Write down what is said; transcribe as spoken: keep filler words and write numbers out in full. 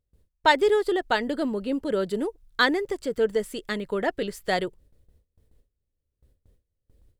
పది రోజుల పండుగ ముగింపు రోజును అనంత చతుర్దశి అని కూడా పిలుస్తారు.